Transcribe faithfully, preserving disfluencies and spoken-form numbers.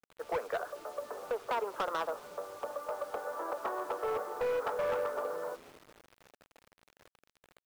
Cuenca. Estar informado.